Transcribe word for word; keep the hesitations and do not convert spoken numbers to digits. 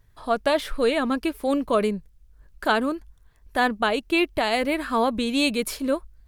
হতাশ হয়ে আমাকে ফোন করেন, কারণ তাঁর বাইকের টায়ারের হাওয়া বেরিয়ে গেছিল।